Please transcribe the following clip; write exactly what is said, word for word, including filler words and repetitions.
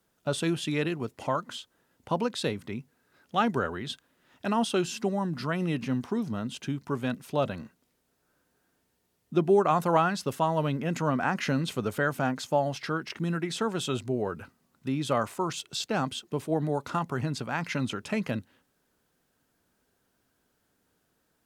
associated with parks, public safety, libraries, and also storm drainage improvements to prevent flooding. The Board authorized the following interim actions for the Fairfax Falls Church Community Services Board. These are first steps before more comprehensive actions are taken.